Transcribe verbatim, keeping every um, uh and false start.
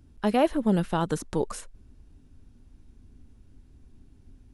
I gave her one of Father's books.